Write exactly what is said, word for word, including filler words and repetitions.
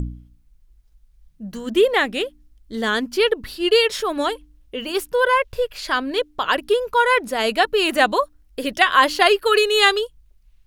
দু'দিন আগে লাঞ্চের ভিড়ের সময় রেস্তোরাঁর ঠিক সামনে পার্কিং করার জায়গা পেয়ে যাব এটা আশাই করিনি আমি!